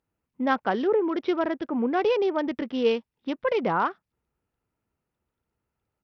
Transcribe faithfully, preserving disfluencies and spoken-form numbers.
நான் கல்லூரி முடிச்சு வர்றதுக்கு முன்னாடியே நீ வந்துட்டு இருக்கியே, எப்படிடா?